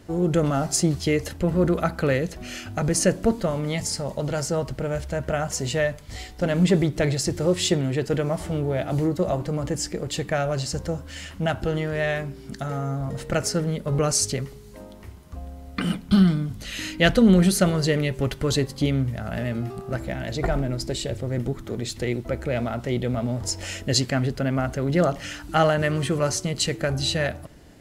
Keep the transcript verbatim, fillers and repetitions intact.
doma cítit pohodu a klid, aby se potom něco odrazilo teprve v té práci, že to nemůže být tak, že si toho všimnu, že to doma funguje a budu to automaticky očekávat, že se to naplňuje v pracovní oblasti. Já to můžu samozřejmě podpořit tím, já nevím, tak já neříkám, nenoste šéfovi buchtu, když jste ji upekli a máte ji doma moc, neříkám, že to nemáte udělat, ale nemůžu vlastně čekat, že